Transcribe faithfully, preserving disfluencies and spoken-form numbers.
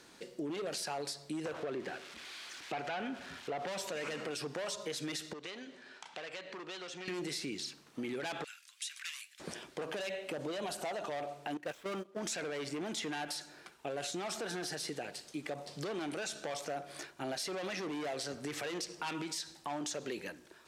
universals i de qualitat. Per tant, l'aposta d'aquest pressupost és més potent per aquest proper dos mil vint-i-sis, millorable, com sempre dic, però crec que podem estar d'acord en que són uns serveis dimensionats a les nostres necessitats i que donen resposta en la seva majoria als diferents àmbits on s'apliquen.